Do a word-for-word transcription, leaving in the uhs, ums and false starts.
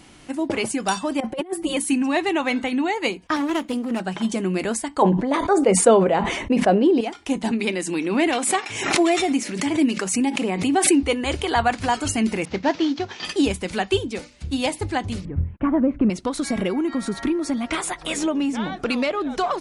Nuevo precio bajo de apenas diecinueve noventa y nueve. Ahora tengo una vajilla numerosa con platos de sobra. Mi familia, que también es muy numerosa, puede disfrutar de mi cocina creativa sin tener que lavar platos entre este platillo y este platillo y este platillo. Cada vez que mi esposo se reúne con sus primos en la casa es lo mismo. Primero dos